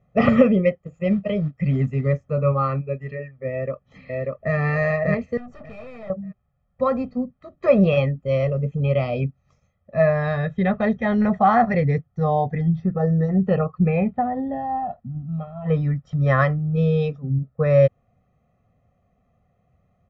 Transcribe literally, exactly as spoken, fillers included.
Mi mette sempre in crisi questa domanda, a dire il vero. vero. Eh, nel senso che è un po' di tu- tutto e niente, lo definirei. Eh, fino a qualche anno fa avrei detto principalmente rock metal, ma negli ultimi anni comunque